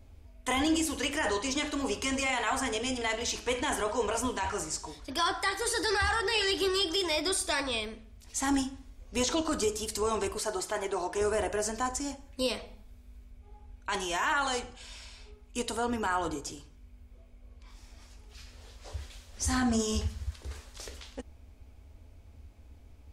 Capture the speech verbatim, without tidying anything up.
Tréningy sú trikrát do týždňa, k tomu víkendy a ja naozaj nemienim najbližších pätnásť rokov mrznúť na klzisku. Tak ale takto sa do Národnej ligy nikdy nedostanem. Sami, vieš, koľko detí v tvojom veku sa dostane do hokejovej reprezentácie? Nie. Ani ja, ale je to veľmi málo detí. Sami.